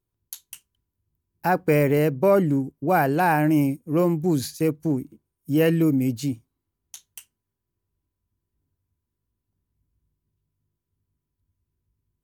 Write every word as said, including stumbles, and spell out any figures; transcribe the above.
Àpẹẹrẹ bọ́ọ̀lù wà láàárín rhombus ṣépù yẹ́lò méjì.